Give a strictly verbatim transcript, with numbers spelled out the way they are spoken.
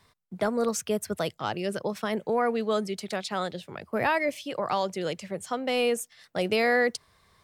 dumb little skits with like audios that we'll find, or we will do TikTok challenges for my choreography, or I'll do like different sunbaes. Like they're